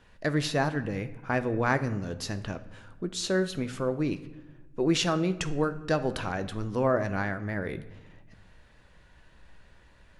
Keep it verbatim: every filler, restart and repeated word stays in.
Every Saturday I have a wagon load sent up, which serves me for a week, but we shall need to work double tides when Laura and I are married.